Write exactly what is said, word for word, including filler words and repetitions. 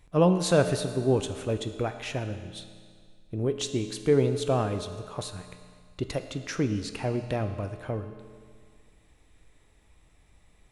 Along the surface of the water floated black shadows, in which the experienced eyes of the Cossack detected trees carried down by the current.